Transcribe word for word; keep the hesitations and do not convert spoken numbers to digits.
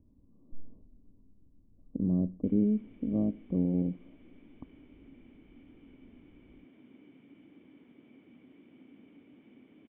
Смотри, сватов.